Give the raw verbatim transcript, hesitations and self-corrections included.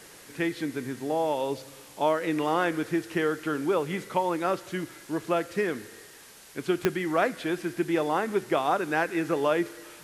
expectations and his laws are in line with his character and will. He's calling us to reflect him. And so to be righteous is to be aligned with God, and that is a life